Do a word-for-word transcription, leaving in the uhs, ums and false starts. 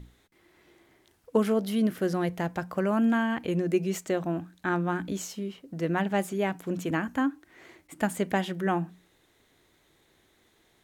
Aujourd'hui, nous faisons étape à Colonna et nous dégusterons un vin issu de Malvasia Puntinata. C'est un cépage blanc